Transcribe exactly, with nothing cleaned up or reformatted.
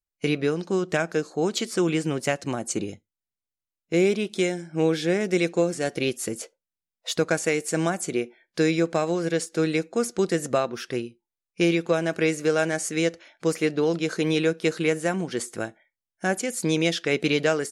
Ребенку так и хочется улизнуть от матери. Эрике уже далеко за тридцать. Что касается матери, то ее по возрасту легко спутать с бабушкой. Эрику она произвела на свет после долгих и нелегких лет замужества. Отец, не мешкая, передал из